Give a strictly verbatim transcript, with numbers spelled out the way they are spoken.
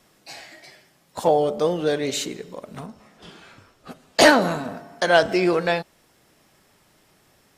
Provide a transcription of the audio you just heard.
ခေါ်သုံးစွဲရရှိတယ်ပေါ့နော်အဲ့ဒါဒီဟိုနိုင်